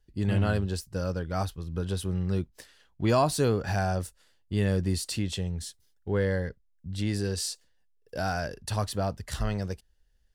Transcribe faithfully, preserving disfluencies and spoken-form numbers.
you know, mm. not even just the other gospels, but just in Luke. We also have, you know, these teachings where Jesus uh, talks about the coming of the